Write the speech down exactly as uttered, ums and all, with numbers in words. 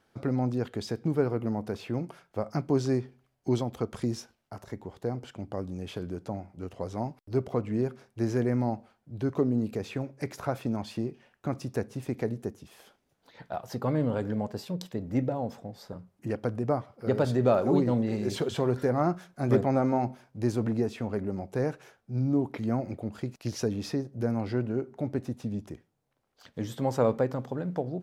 Simplement dire que cette nouvelle réglementation va imposer aux entreprises à très court terme, puisqu'on parle d'une échelle de temps de trois ans, de produire des éléments de communication extra-financiers, quantitatifs et qualitatifs. Alors, c'est quand même une réglementation qui fait débat en France. Il n'y a pas de débat. Il n'y a euh, pas de débat, oui. oui non, mais... sur, sur le terrain, indépendamment ouais. des obligations réglementaires, nos clients ont compris qu'il s'agissait d'un enjeu de compétitivité. Mais justement, ça ne va pas être un problème pour vous?